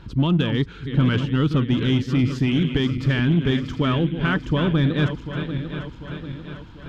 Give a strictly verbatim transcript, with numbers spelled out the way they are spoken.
It's Monday, commissioners of the A C C, Big Ten, Big twelve, Pac twelve, and S...